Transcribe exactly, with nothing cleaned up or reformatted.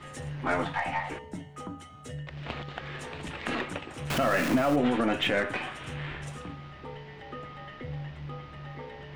Mine was painted. Alright, now what we're going to check